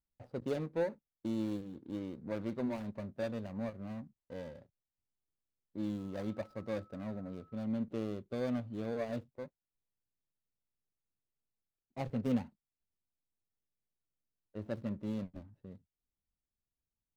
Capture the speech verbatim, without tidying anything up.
hace tiempo y, y volví como a encontrar el amor, ¿no? Eh, y ahí pasó todo esto, ¿no? Como que finalmente todo nos llevó a esto. Argentina, es argentino, sí.